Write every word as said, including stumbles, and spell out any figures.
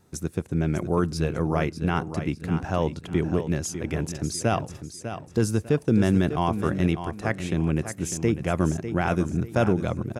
The Fifth Amendment words it a right not to be compelled to be a witness against himself. Does the Fifth Amendment offer any protection when it's the state government rather than the federal government